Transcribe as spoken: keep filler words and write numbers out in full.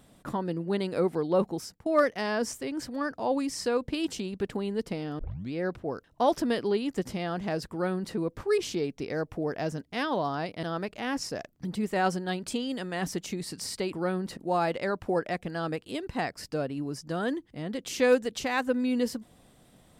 come in winning over local support, as things weren't always so peachy between the town and the airport. Ultimately, the town has grown to appreciate the airport as an ally and economic asset. In two thousand nineteen, a Massachusetts state-wide airport economic impact study was done, and it showed that Chatham Municipal